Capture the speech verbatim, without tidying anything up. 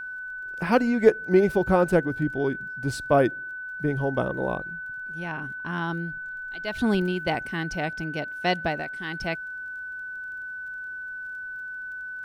how do you get meaningful contact with people despite being homebound a lot? Yeah, um, I definitely need that contact and get fed by that contact.